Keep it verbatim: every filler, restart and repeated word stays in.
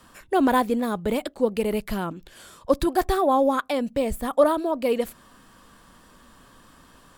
no marathi na mbere kuongerereka. Utungata wao wa M-Pesa uramongereire